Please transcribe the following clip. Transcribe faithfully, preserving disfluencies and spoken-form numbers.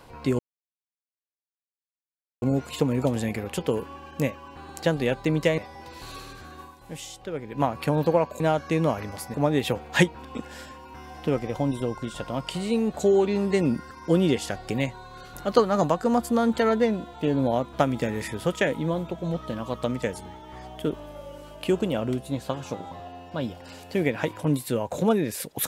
って思う人もいるかもしれないけど、ちょっとね、ちゃんとやってみたい。よし、というわけで、まあ今日のところはここなっていうのはありますね。ここまででしょう。はい。というわけで本日お送りしたのは、鬼人降臨伝鬼でしたっけね。あと、なんか幕末なんちゃら伝っていうのもあったみたいですけど、そっちは今んとこ持ってなかったみたいですね。ちょっと、記憶にあるうちに探しとこうかな。まあいいや。というわけで、はい、本日はここまでです。お疲れ。